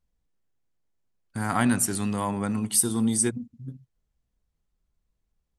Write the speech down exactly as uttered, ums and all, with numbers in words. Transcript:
Ha, aynen sezon devamı. Ben on iki sezonu izledim.